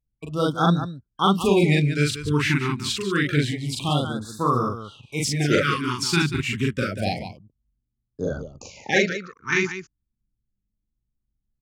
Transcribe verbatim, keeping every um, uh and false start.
Like, I'm, I'm, I'm filling in this portion of the story because you can kind of infer it's not out and out said, but you get that vibe. Yeah. I, I, I